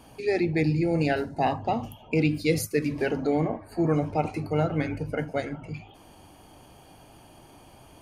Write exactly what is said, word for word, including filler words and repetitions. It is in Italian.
Le ribellioni al Papa e richieste di perdono furono particolarmente frequenti.